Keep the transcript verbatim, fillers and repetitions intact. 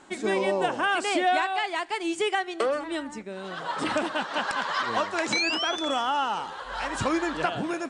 근데 약간 약간 이질감 있는 두 명 지금. 어떤 액션을 따로 놀아. 아니 저희는 딱 보면은